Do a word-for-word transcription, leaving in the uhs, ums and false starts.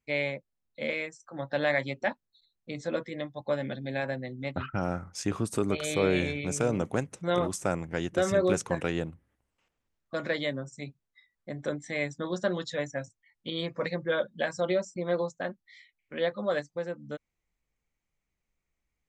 que es como tal la galleta y solo tiene un poco de mermelada en el medio. Ajá, sí, justo es lo que estoy, me estoy dando Eh, cuenta. Te no, gustan galletas no me simples con gusta relleno. con relleno, sí. Entonces, me gustan mucho esas. Y, por ejemplo, las Oreos sí me gustan, pero ya como después de